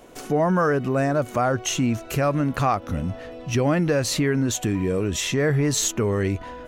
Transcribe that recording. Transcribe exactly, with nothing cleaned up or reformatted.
Former Atlanta Fire Chief Kelvin Cochran joined us here in the studio to share his story